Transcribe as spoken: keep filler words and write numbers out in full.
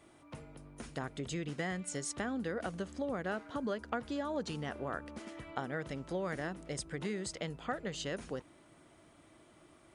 Doctor Judy Bentz is founder of the Florida Public Archaeology Network. Unearthing Florida is produced in partnership with